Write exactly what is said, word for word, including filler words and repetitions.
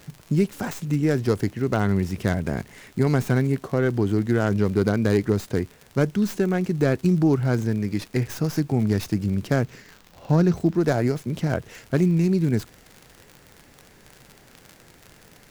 یک فصل دیگه از جافکری رو برنامه‌ریزی کردن یا مثلا یک کار بزرگی رو انجام دادن در یک راستایی و دوست من که در این بره از زندگیش احساس گمگشتگی میکرد حال خوب رو دریافت میکرد ولی نمیدونست